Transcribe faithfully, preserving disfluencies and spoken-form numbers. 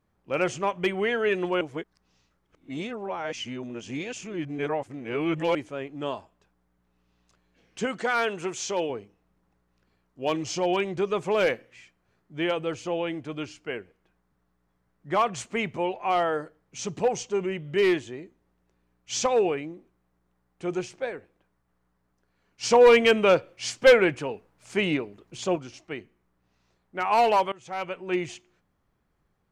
Let us not be weary in well. Faint not. Two kinds of sowing. One sowing to the flesh, the other sowing to the Spirit. God's people are supposed to be busy sowing to the Spirit. Sowing in the spiritual field, so to speak. Now, all of us have at least